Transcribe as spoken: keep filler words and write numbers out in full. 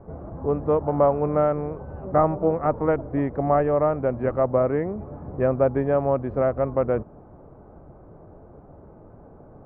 untuk pembangunan kampung atlet di Kemayoran dan Jakabaring yang tadinya mau diserahkan pada